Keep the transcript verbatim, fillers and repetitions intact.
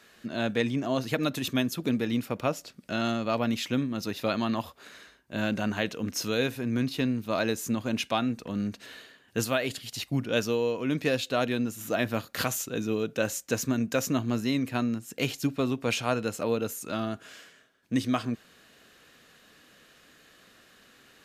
äh, Berlin aus. Ich habe natürlich meinen Zug in Berlin verpasst, äh, war aber nicht schlimm. Also ich war immer noch äh, dann halt um zwölf in München, war alles noch entspannt und das war echt richtig gut. Also Olympiastadion, das ist einfach krass. Also dass, dass man das nochmal sehen kann, das ist echt super, super schade, dass Aue das äh, nicht machen kann.